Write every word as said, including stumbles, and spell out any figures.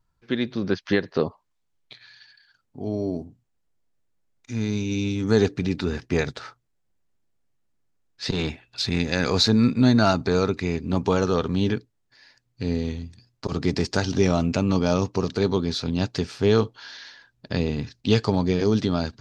Espíritu despierto. Uh, y ver espíritus despiertos. Sí, sí. Eh, o sea, n- no hay nada peor que no poder dormir eh, porque te estás levantando cada dos por tres porque soñaste feo. Eh, y es como que de última,